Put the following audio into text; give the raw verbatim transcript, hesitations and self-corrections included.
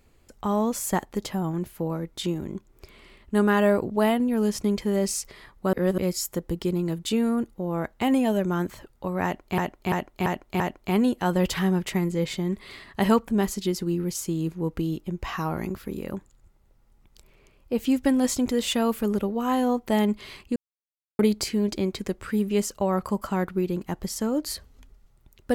all set the tone for June. No matter when you're listening to this, whether it's the beginning of June or any other month or at, at, at, at, at any other time of transition, I hope the messages we receive will be empowering for you. If you've been listening to the show for a little while, then you've already tuned into the previous Oracle card reading episodes.